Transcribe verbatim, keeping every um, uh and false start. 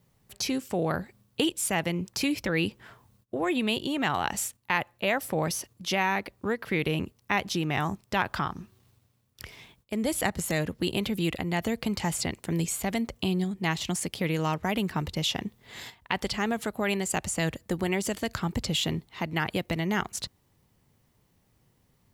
two four eight seven two three, or you may email us at airforcejagrecruiting at gmail dot com. In this episode, we interviewed another contestant from the seventh Annual National Security Law Writing Competition. At the time of recording this episode, the winners of the competition had not yet been announced.